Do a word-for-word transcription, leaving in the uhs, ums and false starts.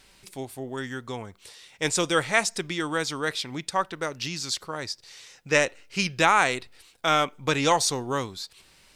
For, for where you're going. And so there has to be a resurrection. We talked about Jesus Christ, that he died, uh, but he also rose.